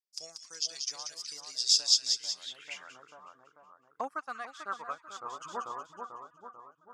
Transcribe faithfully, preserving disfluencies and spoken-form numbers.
Former President John F. Kennedy's assassination. Over the next several episodes, we're